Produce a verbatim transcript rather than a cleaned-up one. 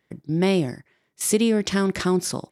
mayor, city or town council,